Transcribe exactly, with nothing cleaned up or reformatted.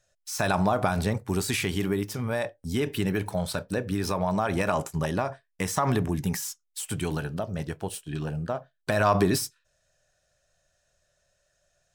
Selamlar, ben Cenk. Burası Şehir ve Ritim ve yepyeni bir konseptle Bir Zamanlar Yer Altında'yla Assembly Buildings stüdyolarında, Mediapod stüdyolarında beraberiz.